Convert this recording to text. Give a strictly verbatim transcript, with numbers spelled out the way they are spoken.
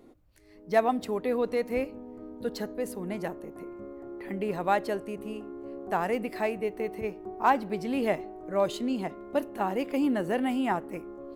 जब हम छोटे होते थे तो छत पे सोने जाते थे, ठंडी हवा चलती थी, तारे दिखाई देते थे। आज बिजली है, रोशनी है, पर तारे कहीं नजर नहीं आते।